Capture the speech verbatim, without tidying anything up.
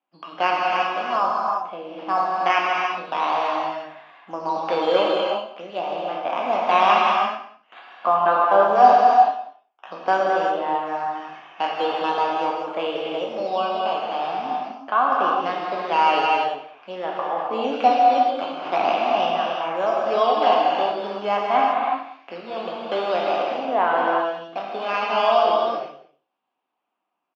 Ranh Nam đúng không? Thì xong năm thì bà mười một triệu, kiểu vậy mà trả người ta. Còn đầu tư á, đầu tư thì làm việc mà bà dùng tiền để mua cái tài sản có tiềm năng sinh lời như là cổ phiếu, các bất động sản này, hoặc là góp vốn làm tư kinh doanh á, kiểu như mục tiêu là để kiếm lời trong tương lai thôi.